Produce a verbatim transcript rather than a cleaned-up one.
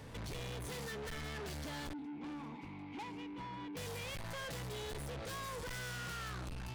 Kids in America, everybody live for the music, go round.